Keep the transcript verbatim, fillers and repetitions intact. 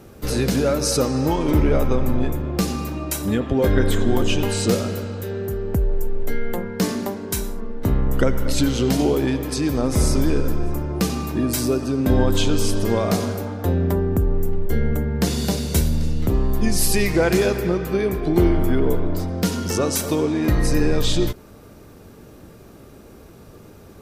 Тебя со мною рядом мне, мне плакать хочется. Как тяжело идти на свет из одиночества. И сигаретный дым плывет, застолье тешит.